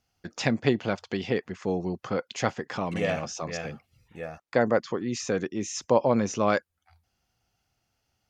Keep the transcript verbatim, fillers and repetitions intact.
ten people have to be hit before we'll put traffic calming yeah, in or something. Yeah, yeah. Going back to what you said, it is spot on. Is like